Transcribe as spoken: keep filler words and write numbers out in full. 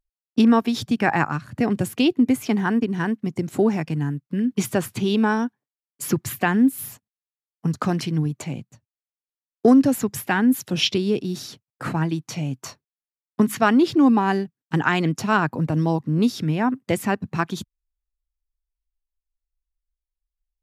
immer wichtiger erachte, und das geht ein bisschen Hand in Hand mit dem vorher genannten, ist das Thema Substanz und Kontinuität. Unter Substanz verstehe ich Qualität. Und zwar nicht nur mal an einem Tag und dann morgen nicht mehr. Deshalb packe ich